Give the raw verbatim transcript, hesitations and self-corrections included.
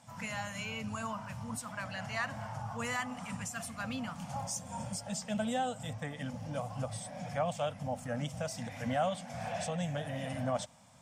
búsqueda de nuevos recursos para plantear puedan empezar su camino. Es, es, en realidad, este, el, los, los que vamos a ver como finalistas y los premiados son in, eh, innovación